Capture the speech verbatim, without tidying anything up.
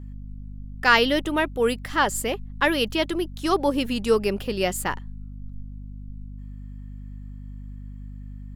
কাইলৈ তোমাৰ পৰীক্ষা আছে আৰু এতিয়া তুমি কিয় বহি ভিডিঅ' গে'ম খেলি আছা?